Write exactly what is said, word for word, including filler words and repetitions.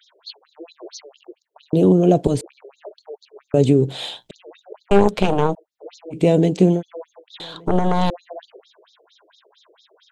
Tiene uno la posi ayuda. Creo que no, definitivamente uno uno no